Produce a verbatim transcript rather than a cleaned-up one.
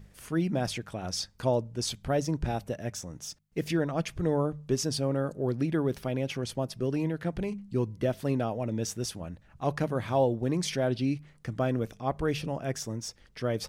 free masterclass called The Surprising Path to Excellence. If you're an entrepreneur, business owner, or leader with financial responsibility in your company, you'll definitely not want to miss this one. I'll cover how a winning strategy combined with operational excellence drives